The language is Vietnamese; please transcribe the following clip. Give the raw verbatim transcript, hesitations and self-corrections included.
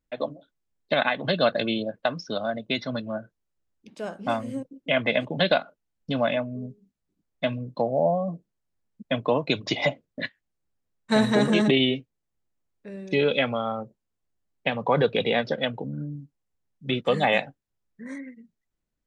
ai cũng chắc là ai cũng thích rồi, tại vì tắm sửa này kia cho mình mà. Chuẩn. À, em thì em cũng thích ạ, nhưng mà em em cố em cố kiềm chế. Em cũng ít đi, chứ Ừ. em mà em mà có điều kiện thì em chắc em cũng đi tối ngày ạ.